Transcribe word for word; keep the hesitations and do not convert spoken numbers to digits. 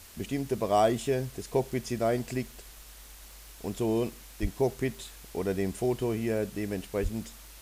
bestimmte Bereiche des Cockpits hineinklickt und so den Cockpit oder dem Foto hier dementsprechend